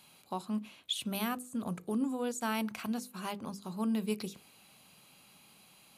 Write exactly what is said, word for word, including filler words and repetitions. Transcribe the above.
gesprochen, Schmerzen und Unwohlsein kann das Verhalten unserer Hunde wirklich